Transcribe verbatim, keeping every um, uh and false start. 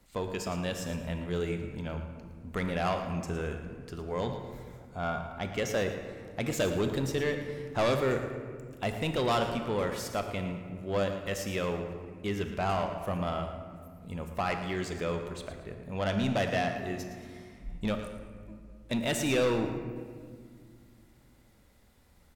focus on this and, and really, you know, bring it out into the to the world, uh, I guess I I guess I would consider it. However, I think a lot of people are stuck in what S E O is about from a, you know, five years ago perspective. And what I mean by that is, you know, an S E O